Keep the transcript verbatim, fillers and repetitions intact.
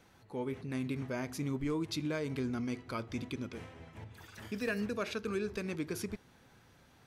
Covid nineteen vaccine ഉപയോഗിച്ചില്ല എങ്കിൽ നമ്മെ കാത്തിരിക്കുന്നത് ഇത് രണ്ട് വർഷത്തിനുള്ളിൽ തന്നെ വികസിപ്പി